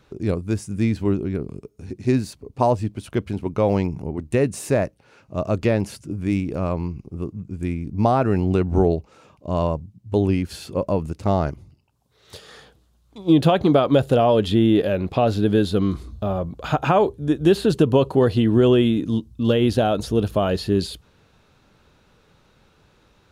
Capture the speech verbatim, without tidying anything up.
You know, this these were you know, his policy prescriptions were going or were dead set uh, against the, um, the the modern liberal uh, beliefs of the time. You're talking about methodology and positivism. Um, how, how th this is the book where he really l lays out and solidifies his